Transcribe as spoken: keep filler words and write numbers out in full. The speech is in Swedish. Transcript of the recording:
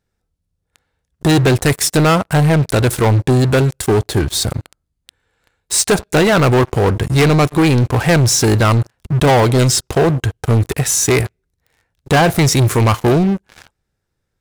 Bibeltexterna är hämtade från Bibel tvåtusen. Stötta gärna vår podd genom att gå in på hemsidan dagenspodd punkt se. Där finns information